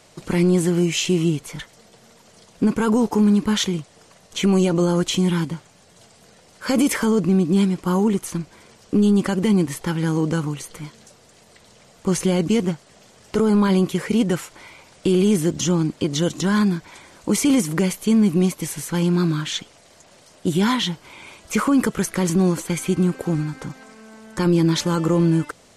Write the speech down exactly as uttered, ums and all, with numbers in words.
пронизывающий ветер. На прогулку мы не пошли, чему я была очень рада. Ходить холодными днями по улицам мне никогда не доставляло удовольствия. После обеда трое маленьких Ридов, Элиза, Джон и Джорджиана, уселись в гостиной вместе со своей мамашей. Я же тихонько проскользнула в соседнюю комнату. Там я нашла огромную